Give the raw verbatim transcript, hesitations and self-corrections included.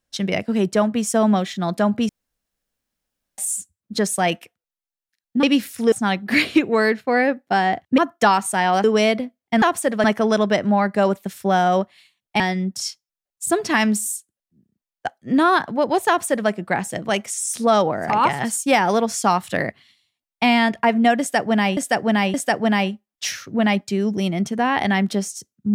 and be like, okay, don't be so emotional. Don't be just like, maybe fluid. It's not a great word for it, but not docile, fluid. And the opposite of like a little bit more go with the flow. And sometimes not, what, what's the opposite of like aggressive? Like slower, Soft? I guess. Yeah, a little softer. And I've noticed that when I, that when I, that when I, when I do lean into that and I'm just